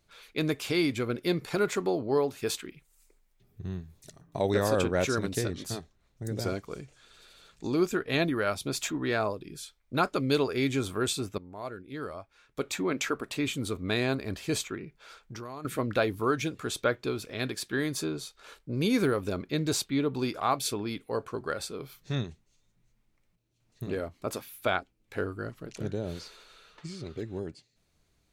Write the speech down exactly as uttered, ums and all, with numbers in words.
in the cage of an impenetrable world history. Mm. All we That's are are rats German in a cage. Huh. Look at exactly. That. Luther and Erasmus, two realities. Not the Middle Ages versus the modern era, but two interpretations of man and history, drawn from divergent perspectives and experiences, neither of them indisputably obsolete or progressive. Hmm. Hmm. Yeah, that's a fat paragraph right there. It is. These are some big words.